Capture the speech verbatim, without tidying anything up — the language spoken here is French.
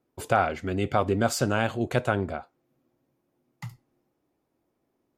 Sauvetage mené par des mercenaires au Katanga.